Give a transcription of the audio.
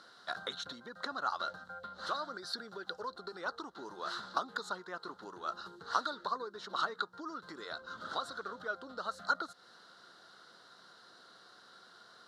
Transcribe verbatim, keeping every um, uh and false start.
H D web කැමරාව. රාවණේ සිරිම්වලට ඔරොත්තු දෙන යතුරු පුවරුව. අංක සහිත යතුරු පුවරුව. අඟල් පහළොව දශම හයක පුළුල් තිරය. මාසකට රුපියල් තුන්දහස් අටසිය